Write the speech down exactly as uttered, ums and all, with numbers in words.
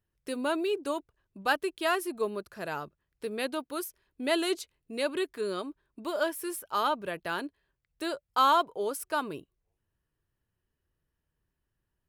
تہٕ مٔمی دوٚپ بتہٕ کیازِ گوٚمُت خراب تہٕ مےٚ دوٚپُس مےٚ لٔج نٮ۪برٕ کٲم بہٕ ٲسٕس آب رٹان تہٕ آب اوس کمٕے۔